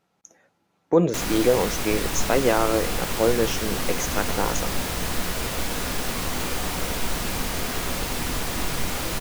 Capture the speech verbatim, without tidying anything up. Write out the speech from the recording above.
Bundesliga und spielte zwei Jahre in der polnischen Ekstraklasa.